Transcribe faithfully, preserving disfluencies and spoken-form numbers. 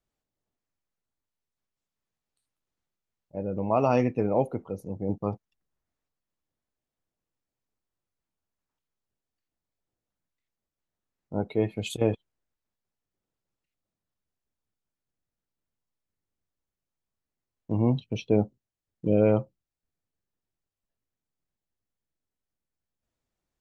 Ja, der normale Hai hätte den aufgefressen, auf jeden Fall. Okay, ich verstehe. Mhm, ich verstehe. Ja, ja.